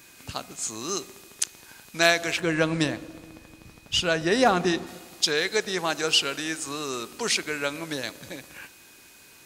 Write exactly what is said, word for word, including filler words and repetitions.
他的字，那个是个人名，是啊，一样的。这个地方叫舍利子，不是个人名。